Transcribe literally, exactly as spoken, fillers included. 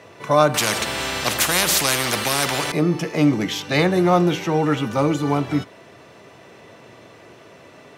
project of translating the Bible into English, standing on the shoulders of those that went before.